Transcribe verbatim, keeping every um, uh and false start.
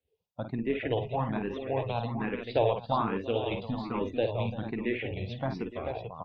A conditional format is formatting that if so applies only to cells that meet the condition you specify.